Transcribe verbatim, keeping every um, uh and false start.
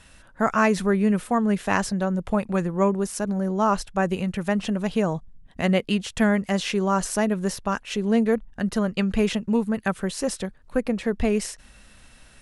Her eyes were uniformly fastened on the point where the road was suddenly lost by the intervention of a hill, and at each turn as she lost sight of the spot she lingered until an impatient movement of her sister quickened her pace.